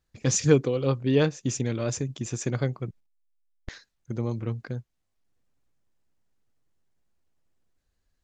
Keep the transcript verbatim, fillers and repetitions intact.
Es que ha sido todos los días y si no lo hacen, quizás se enojan con... te toman bronca.